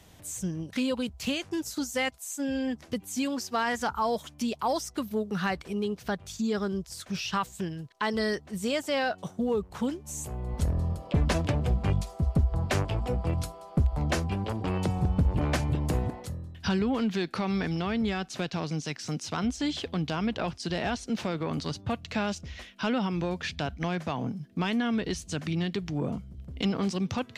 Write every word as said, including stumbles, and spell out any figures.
Prioritäten zu setzen, beziehungsweise auch die Ausgewogenheit in den Quartieren zu schaffen. Eine sehr, sehr hohe Kunst. Hallo und willkommen im neuen Jahr zweitausendsechsundzwanzig und damit auch zu der ersten Folge unseres Podcasts Hallo Hamburg, Stadt neu bauen. Mein Name ist Sabine de Boer. In unserem Podcast